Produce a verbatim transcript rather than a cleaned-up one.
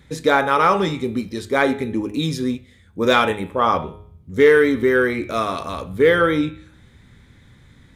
this guy, not only you can beat this guy, you can do it easily without any problem. Very, very, uh, uh, very